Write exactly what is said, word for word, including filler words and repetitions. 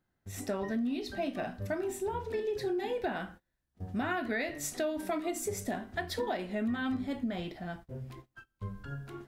stole the newspaper from his lovely little neighbour. Margaret stole from her sister a toy her mum had made her.